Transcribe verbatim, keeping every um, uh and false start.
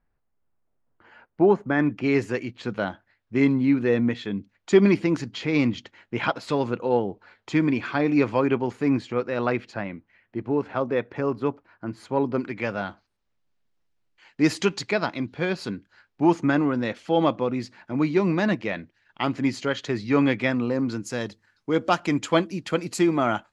Both men gazed at each other. They knew their mission. Too many things had changed. They had to solve it all. Too many highly avoidable things throughout their lifetime. They both held their pills up and swallowed them together. They stood together in person. Both men were in their former bodies and were young men again. Anthony stretched his young again limbs and said, "We're back in twenty twenty-two, Mara.